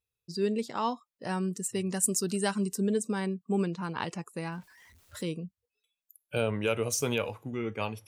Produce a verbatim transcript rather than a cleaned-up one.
persönlich auch. Ähm, deswegen, das sind so die Sachen, die zumindest meinen momentanen Alltag sehr prägen. Ähm, ja, du hast dann ja auch Google gar nicht